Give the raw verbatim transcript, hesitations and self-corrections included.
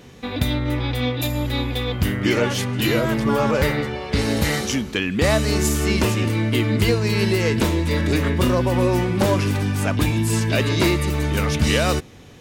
Пирожки от лавек, джентльмены Сити и милые леди, кто их пробовал, может забыть о диете. Пирожки от